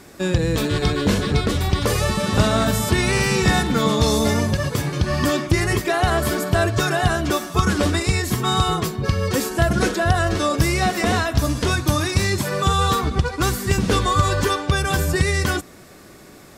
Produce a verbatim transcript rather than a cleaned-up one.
Así ya no, no tiene caso estar llorando por lo mismo, estar luchando día a día con tu egoísmo. Lo siento mucho, pero así no.